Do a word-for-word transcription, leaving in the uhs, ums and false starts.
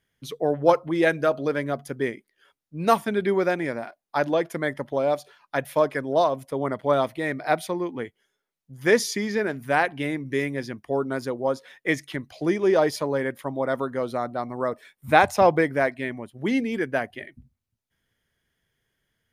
or what we end up living up to be. Nothing to do with any of that. I'd like to make the playoffs. I'd fucking love to win a playoff game. Absolutely. This season and that game being as important as it was is completely isolated from whatever goes on down the road. That's how big that game was. We needed that game.